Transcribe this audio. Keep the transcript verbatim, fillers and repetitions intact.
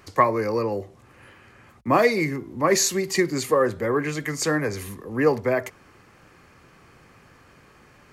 It's probably a little... My my sweet tooth as far as beverages are concerned has reeled back.